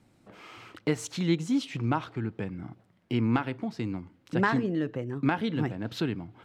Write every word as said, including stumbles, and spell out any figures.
Est-ce qu'il existe une Marque Le Pen ? Et ma réponse est non. Marine Le Pen. Hein. Marine Le Pen, ouais. Absolument.